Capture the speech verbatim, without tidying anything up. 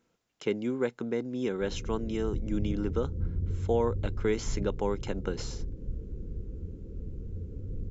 Can YOU recommend Me A Restaurant near Unilever four Acres Singapore Campus